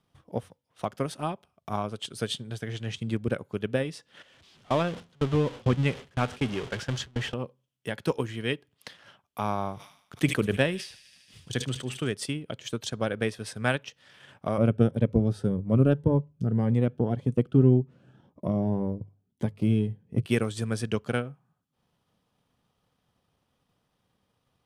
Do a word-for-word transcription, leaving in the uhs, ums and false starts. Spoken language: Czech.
of Factors App a zač, začne, takže dnešní díl bude o Codebase, ale to bylo hodně krátký díl, tak jsem přemýšlel, jak to oživit a ty Codebase, řeknu spoustu věcí, ať už to třeba Rebase vs Merge, repo, repo vs monorepo, normální repo, architekturu, a taky jaký je rozdíl mezi Docker